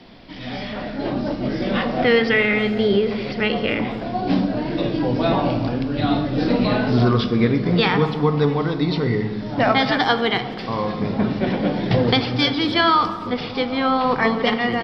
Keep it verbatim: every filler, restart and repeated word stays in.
Those are these right here. Those are the spaghetti things? Yeah. What, what, then what are these right here? The Those are the Oviducts. Oh, okay. Vestigial, vestigial Oviducts.